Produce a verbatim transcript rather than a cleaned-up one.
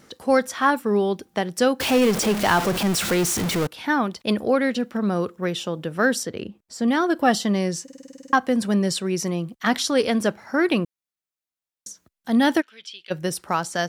Courts have ruled that it's okay to take the applicant's race into account in order to promote racial diversity. So now the question is, what happens when this reasoning actually ends up hurting? Another critique of this process